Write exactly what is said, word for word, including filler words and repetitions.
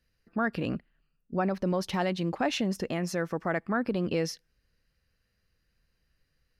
marketing. One of the most challenging questions to answer for product marketing is,